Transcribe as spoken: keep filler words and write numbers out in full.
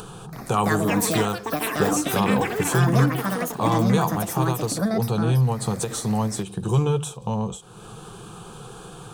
da, wo wir uns hier jetzt gerade auch befinden. Ähm, ja, mein Vater hat das Unternehmen neunzehnhundertsechsundneunzig gegründet. Äh,